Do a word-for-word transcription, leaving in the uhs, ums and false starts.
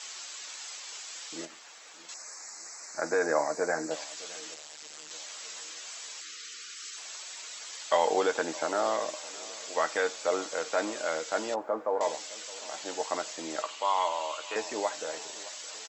അതെ അതെ وعددها اه اولى تاني سنه وبعد كده ثانيه ثانيه وثالثه ورابعه عشان يبقوا خمس سنين، اربعه اساسي وواحده اعدادي.